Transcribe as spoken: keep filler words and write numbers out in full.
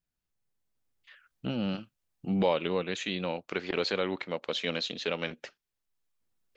Mm, vale, vale, sí, no, prefiero hacer algo que me apasione, sinceramente.